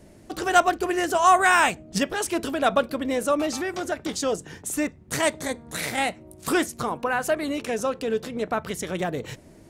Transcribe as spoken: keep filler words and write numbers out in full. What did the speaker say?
Trouvé la bonne combinaison, alright! J'ai presque trouvé la bonne combinaison, mais je vais vous dire quelque chose. C'est très, très, très frustrant pour la simple et unique raison que le truc n'est pas précis. Regardez.